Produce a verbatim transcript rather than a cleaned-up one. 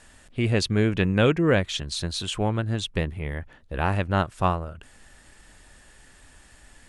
He has moved in no direction since this woman has been here that I have not followed.